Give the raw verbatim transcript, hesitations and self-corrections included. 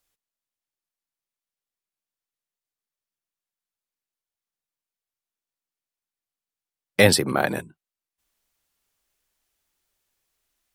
Ensimmäinen.